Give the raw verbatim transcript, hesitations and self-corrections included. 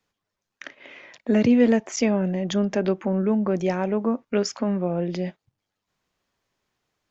La rivelazione, giunta dopo un lungo dialogo, lo sconvolge.